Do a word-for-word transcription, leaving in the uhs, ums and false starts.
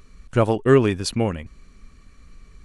Travel early this morning.